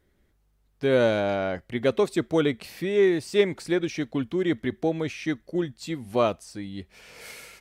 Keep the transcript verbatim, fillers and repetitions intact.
Так, приготовьте поле к фе... семь к следующей культуре при помощи культивации.